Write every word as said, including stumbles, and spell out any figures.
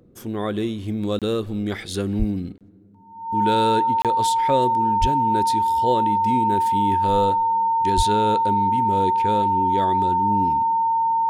عليهم ولا هم يحزنون أولئك أصحاب الجنة خالدين فيها جزاء بما كانوا يعملون